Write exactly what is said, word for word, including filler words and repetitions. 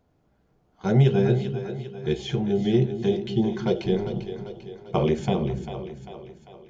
Ramirez est surnommé Elkin Kraken par les fans.